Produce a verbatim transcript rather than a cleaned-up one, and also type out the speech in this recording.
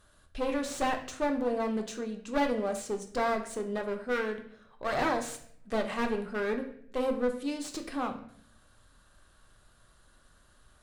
Peter sat trembling on the tree, dreading lest his dogs had never heard, or else that, having heard, they had refused to come.